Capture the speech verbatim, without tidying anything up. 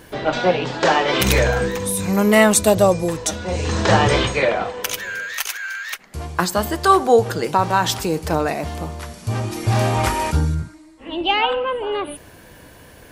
A pretty stylish girl. Sono neo stata obučen. A pretty stylish girl. A šta ste to obukli? Pa baš ti je to lepo. Ja imam na